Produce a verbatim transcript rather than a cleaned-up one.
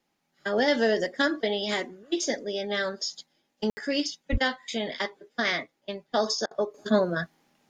However, the company had recently announced increased production at the plant in Tulsa, Oklahoma.